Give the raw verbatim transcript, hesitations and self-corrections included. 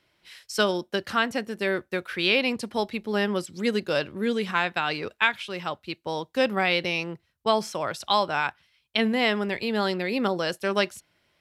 So the content that they're they're creating to pull people in was really good, really high value, actually help people, good writing, well sourced, all that. And then when they're emailing their email list, they're like